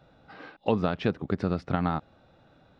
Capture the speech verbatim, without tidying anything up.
Od začiatku, keď sa tá strana